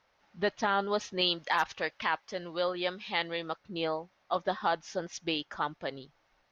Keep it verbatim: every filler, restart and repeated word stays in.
The town was named after Captain William Henry McNeill of the Hudson's Bay Company.